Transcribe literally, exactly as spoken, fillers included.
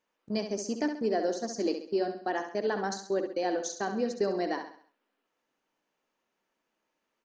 Necesita cuidadosa selección para hacerla más fuerte a los cambios de humedad.